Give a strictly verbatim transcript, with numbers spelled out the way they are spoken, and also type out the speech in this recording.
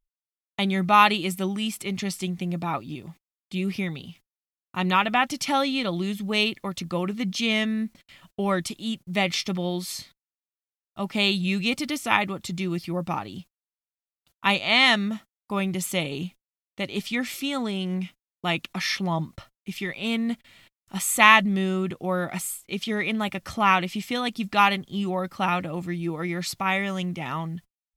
and your body is the least interesting thing about you. Do you hear me? I'm not about to tell you to lose weight or to go to the gym or to eat vegetables. Okay, you get to decide what to do with your body. I am going to say that if you're feeling like a schlump, if you're in a sad mood, or a, if you're in like a cloud, if you feel like you've got an Eeyore cloud over you or you're spiraling down,